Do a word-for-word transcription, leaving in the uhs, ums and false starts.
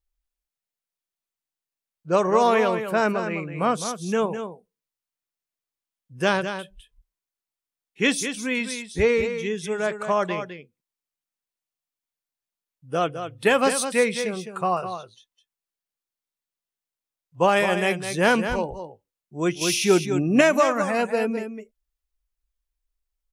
The royal family must know that history's page is recording the devastation caused by an example which should never have